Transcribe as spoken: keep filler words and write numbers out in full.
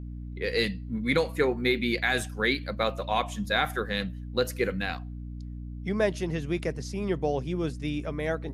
it, we don't feel maybe as great about the options after him. Let's get him now. You mentioned his week at the Senior Bowl. He was the American